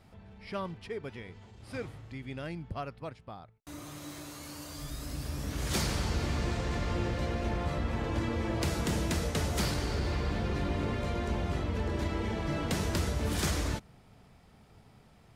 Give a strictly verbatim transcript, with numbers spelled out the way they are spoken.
शाम छह बजे सिर्फ टीवी नाइन भारतवर्ष पर।